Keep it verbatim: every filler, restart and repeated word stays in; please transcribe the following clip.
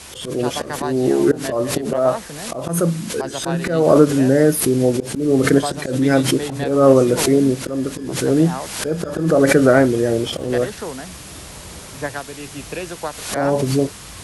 بتاعت كافاتي او ويطلع ماشي لفوق بقى براحه هناك. على حسب عايز الشركة افاري وعدد الناس والموظفين ومكان خلاص الشركة دي، هل في speed map القاهرة ولا show فين والكلام ده كله فاهمني. caminhar out. فهي بتعتمد على كذا عامل يعني مش على Quer واحد. ver show, né? Já caberia aqui três ou quatro اه carros. بالظبط.